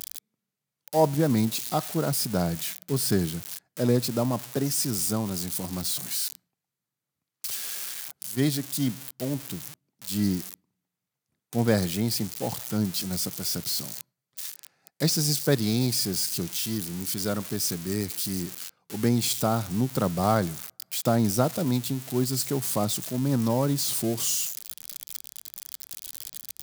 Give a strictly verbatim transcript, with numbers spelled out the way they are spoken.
obviamente, acuracidade, ou seja, ela ia te dar uma precisão nas informações. Veja que ponto de convergência importante nessa percepção. Estas experiências que eu tive me fizeram perceber que o bem-estar no trabalho está exatamente em coisas que eu faço com menor esforço.